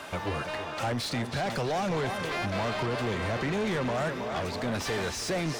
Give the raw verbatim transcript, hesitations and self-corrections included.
At work. I'm Steve Peck along with Mark Ridley. Happy New Year, Mark. I was going to say the same